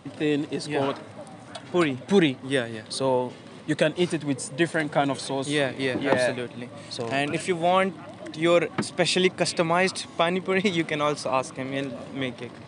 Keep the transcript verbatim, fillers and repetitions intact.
thing is yeah. called puri. Puri. Yeah, yeah. So you can eat it with different kind of sauce. Yeah, yeah, yeah. absolutely. So and if you want your specially customized pani puri, you can also ask him. He'll make it.